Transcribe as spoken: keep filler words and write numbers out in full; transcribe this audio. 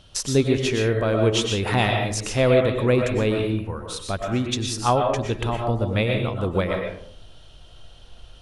ligature by which they hang is carried a great way inwards, but reaches out to the top of the mane of the whale.